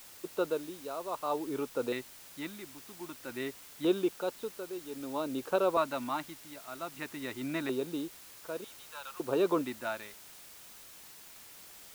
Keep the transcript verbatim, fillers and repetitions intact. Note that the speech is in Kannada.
ವೃತ್ತದಲ್ಲಿ ಯಾವ ಹಾವು ಇರುತ್ತದೆ, ಎಲ್ಲಿ ಬುಸುಗುಡುತ್ತದೆ, ಎಲ್ಲಿ ಕಚ್ಚುತ್ತದೆ ಎನ್ನುವ ನಿಖರವಾದ ಮಾಹಿತಿಯ ಅಲಭ್ಯತೆಯ ಹಿನ್ನೆಲೆಯಲ್ಲಿ ಖರೀದಿದಾರರು ಭಯಗೊಂಡಿದ್ದಾರೆ.